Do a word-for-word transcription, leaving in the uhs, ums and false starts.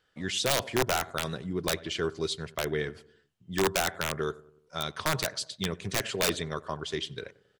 yourself, your background that you would like to share with listeners by way of your background or uh, context, you know, contextualizing our conversation today?